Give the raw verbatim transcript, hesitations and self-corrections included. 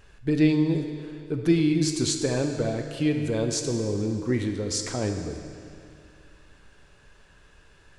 Bidding these to stand back, he advanced alone and greeted us kindly.